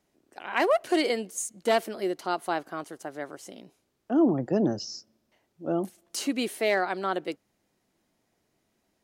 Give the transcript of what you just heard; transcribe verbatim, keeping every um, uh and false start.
I would put it in definitely the top five concerts I've ever seen. Oh, my goodness. Well, to be fair, I'm not a big